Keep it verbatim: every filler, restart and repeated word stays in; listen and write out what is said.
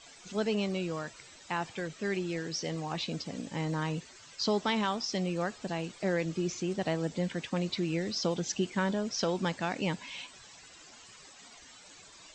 was living in New York after thirty years in Washington, and I sold my house in New York that I, or in D C that I lived in for twenty-two years, sold a ski condo, sold my car, you know.